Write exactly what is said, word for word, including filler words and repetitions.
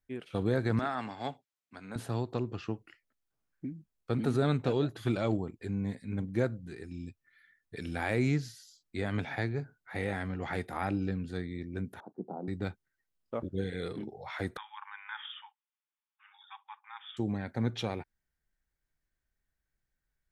خير. طب يا جماعة، ما هو ما الناس اهو طالبة شغل. مم. فانت مم. زي ما انت لا لا. قلت في الاول ان ان بجد اللي, اللي عايز يعمل حاجة هيعمل وهيتعلم زي اللي انت حكيت عليه ده، صح. مم. و- وهيطور نفسه وما يعتمدش على